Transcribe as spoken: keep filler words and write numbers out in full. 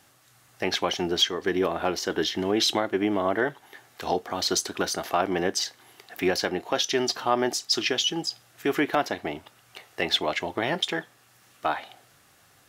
Thanks for watching this short video on how to set up the Genoa Smart Baby Monitor. The whole process took less than five minutes. If you guys have any questions, comments, suggestions, feel free to contact me. Thanks for watching Walker Hamster. Bye.